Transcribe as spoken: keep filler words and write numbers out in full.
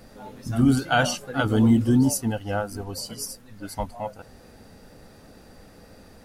douze H avenue Denis Semeria, zéro six, deux cent trente à Paris